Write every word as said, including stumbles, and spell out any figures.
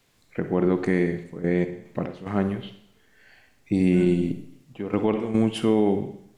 Recuerdo que fue para esos años y yo recuerdo mucho